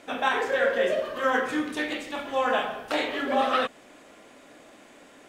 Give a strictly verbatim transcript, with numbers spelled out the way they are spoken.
The back staircase. There are two tickets to Florida. Take your mother.